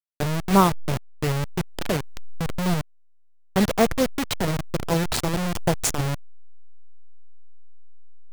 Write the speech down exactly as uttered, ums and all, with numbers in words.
not been repaid in money, and Edward returned with old Solomon Hudson.